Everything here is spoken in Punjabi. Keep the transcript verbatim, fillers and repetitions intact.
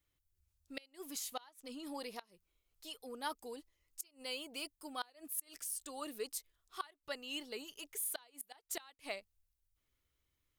ਮੈਨੂੰ ਵਿਸ਼ਵਾਸ ਨਹੀਂ ਹੋ ਰਿਹਾ ਹੈ ਕੀ ਉਨ੍ਹਾਂ ਕੋਲ ਚੇਨੱਈ ਦੇ ਕੁਮਾਰਨ ਸਿਲਕਸ ਸਟੋਰ ਵਿੱਚ ਹਰ ਪਨੀਰ ਲਈ ਇੱਕ ਸਾਇਜ਼ ਦਾ ਚਾਰਟ ਹੈ।